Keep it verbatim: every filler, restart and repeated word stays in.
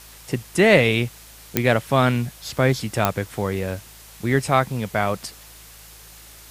Today, we got a fun, spicy topic for you. We are talking about